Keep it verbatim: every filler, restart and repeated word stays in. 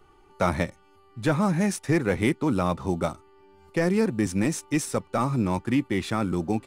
है। जहां है स्थिर रहे तो लाभ होगा। कैरियर बिजनेस इस सप्ताह नौकरी पेशा लोगों